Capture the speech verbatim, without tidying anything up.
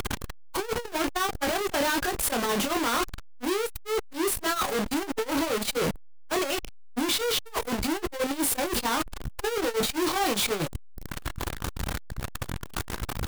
ખૂબ મોટા પરંપરાગત સમાજોમાં વીસ થી ત્રીસ ના ઉદ્યોગો હોય છે અને વિશિષ્ટ ઉદ્યોગોની સંખ્યા ખૂબ ઓછી હોય છે.